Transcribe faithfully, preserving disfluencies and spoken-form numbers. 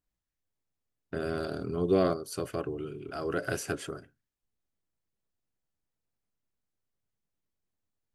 آه، موضوع السفر والأوراق أسهل شوية.